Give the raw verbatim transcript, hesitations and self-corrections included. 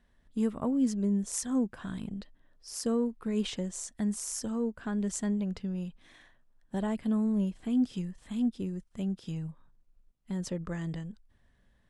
You have always been so kind, so gracious, and so condescending to me that I can only thank you, thank you, thank you," answered Brandon.